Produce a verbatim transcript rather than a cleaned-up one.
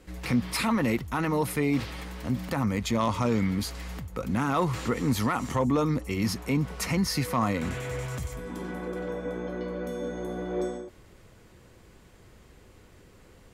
contaminate animal feed and damage our homes. But now, Britain's rat problem is intensifying.